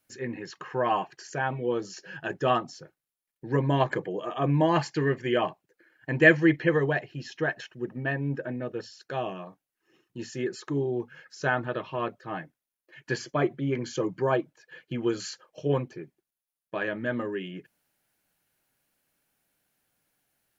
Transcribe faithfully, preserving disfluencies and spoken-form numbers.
in his craft. Sam was a dancer, remarkable, a master of the art, and every pirouette he stretched would mend another scar. You see, at school, Sam had a hard time. Despite being so bright, he was haunted by a memory